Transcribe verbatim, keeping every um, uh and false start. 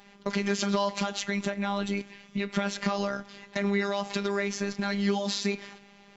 Okay, this is all touchscreen technology. You press color, and we are off to the races. Now you'll see